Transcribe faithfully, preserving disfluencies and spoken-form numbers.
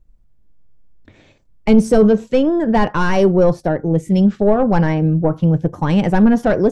And so the thing that I will start listening for when I'm working with a client is I'm going to start listening